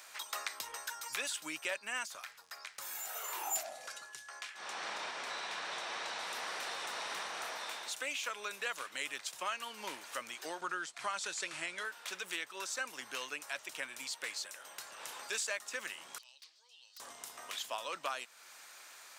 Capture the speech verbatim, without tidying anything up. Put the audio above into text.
This week at NASA. Space Shuttle Endeavour made its final move from the orbiter's processing hangar to the vehicle assembly building at the Kennedy Space Center. This activity, called a rollover, was followed by